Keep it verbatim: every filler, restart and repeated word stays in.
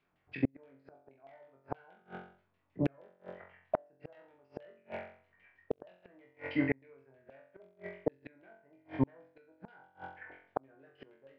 to be doing something all the time? No, that's a terrible mistake. The best thing you can do as an investor is do nothing most of the time. I mean, unless you're a day